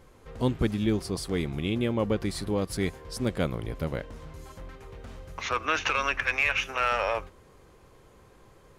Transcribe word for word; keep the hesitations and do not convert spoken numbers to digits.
Он поделился своим мнением об этой ситуации с Накануне ТВ. С одной стороны, конечно,